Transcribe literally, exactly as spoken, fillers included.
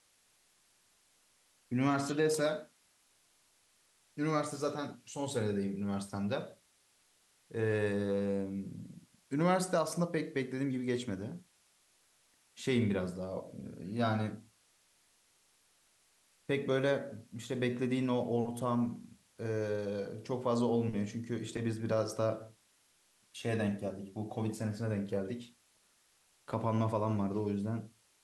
Üniversitede ise üniversite zaten son senedeyim üniversitemde. Ee, Üniversite aslında pek beklediğim gibi geçmedi. Şeyim biraz daha yani pek böyle işte beklediğin o ortam e, çok fazla olmuyor. Çünkü işte biz biraz da şeye denk geldik. Bu Covid senesine denk geldik. Kapanma falan vardı o yüzden.